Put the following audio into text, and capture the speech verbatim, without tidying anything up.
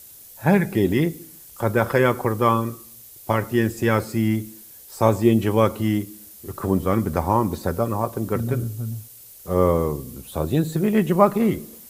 Her geli qedexeya Kurdan, partiyên siyasî, saziyên civakî, kıvunzanın bi dehan, bi sedan hatin girtin. Saziyên sivîlê civakî.